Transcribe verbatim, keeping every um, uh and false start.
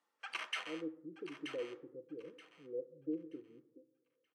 A notícia de que o Bahia foi campeão, né, dentro disso,